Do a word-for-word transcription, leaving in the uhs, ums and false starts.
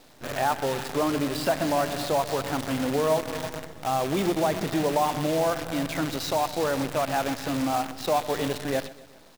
Apple, it's grown to be the second largest software company in the world. Uh, we would like to do a lot more in terms of software, and we thought having some uh, software industry experts